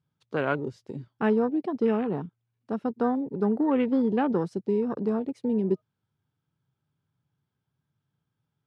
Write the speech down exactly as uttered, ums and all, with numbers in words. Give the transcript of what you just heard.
augusti. Ja, jag brukar inte göra det. Därför att de, de går i vila då, så det, det har liksom ingen betydelse.